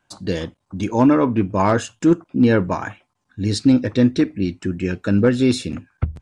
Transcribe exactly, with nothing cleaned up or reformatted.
that the owner of the bar stood nearby, listening attentively to their conversation.